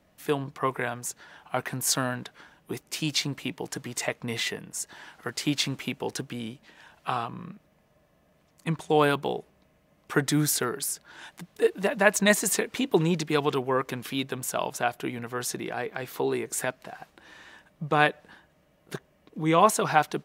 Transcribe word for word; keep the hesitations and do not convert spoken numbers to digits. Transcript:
Film programs are concerned with teaching people to be technicians or teaching people to be um, employable producers. Th th that's necessary. People need to be able to work and feed themselves after university. I, I fully accept that. But the, we also have to